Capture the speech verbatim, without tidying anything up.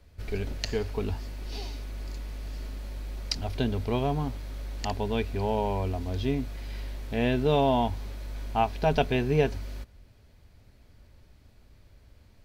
και πιο εύκολα. Αυτό είναι το πρόγραμμα. Από εδώ έχει όλα μαζί. Εδώ αυτά τα πεδία